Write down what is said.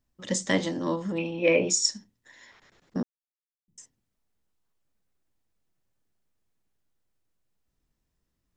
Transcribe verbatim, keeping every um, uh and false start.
prestar de novo e é isso.